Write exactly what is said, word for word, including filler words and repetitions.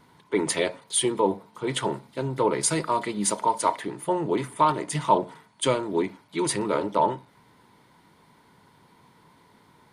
並且宣布佢從印度尼西亞嘅二十國集團峰會返嚟之後，將會邀請兩黨